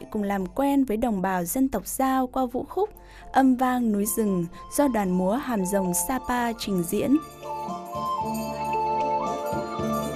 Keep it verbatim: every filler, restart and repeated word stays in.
cùng làm quen với đồng bào dân tộc Dao qua vũ khúc Âm vang núi rừng do đoàn múa Hàm Rồng Sapa trình diễn.